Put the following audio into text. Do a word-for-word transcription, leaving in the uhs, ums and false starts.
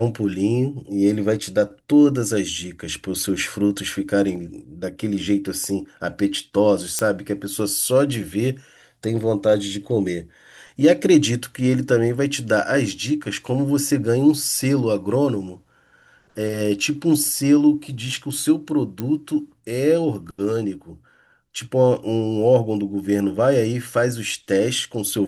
um pulinho e ele vai te dar todas as dicas para os seus frutos ficarem daquele jeito assim, apetitosos, sabe? Que a pessoa só de ver tem vontade de comer. E acredito que ele também vai te dar as dicas como você ganha um selo agrônomo, é tipo um selo que diz que o seu produto é orgânico. Tipo, um órgão do governo vai aí, faz os testes com o seu